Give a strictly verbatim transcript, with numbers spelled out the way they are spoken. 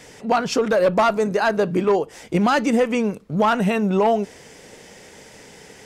One shoulder above and the other below. Imagine having one hand long.